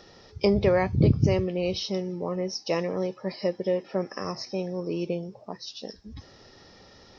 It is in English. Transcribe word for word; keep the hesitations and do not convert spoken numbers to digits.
In direct examination, one is generally prohibited from asking leading questions.